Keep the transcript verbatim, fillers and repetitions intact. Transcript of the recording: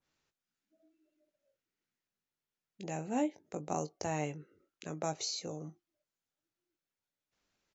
давай поболтаем обо всем